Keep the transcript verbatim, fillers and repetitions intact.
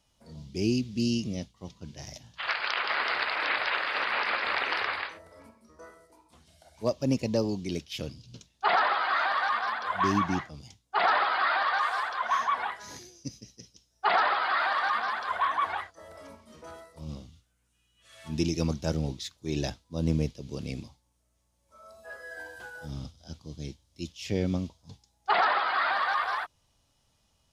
Baby nga crocodile. Wa pa ni kadawog eleksyon. Baby pa man. Oh. Dili ka magtarong og eskwela, mo ni may tabo nimo. Oh, ako kay teacher man ko.